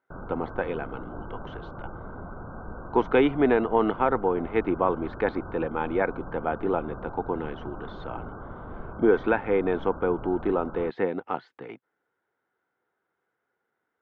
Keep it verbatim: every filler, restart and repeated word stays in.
tapahtumasta elämänmuutoksesta. Koska ihminen on harvoin heti valmis käsittelemään järkyttävää tilannetta kokonaisuudessaan, myös läheinen sopeutuu tilanteeseen asteittain.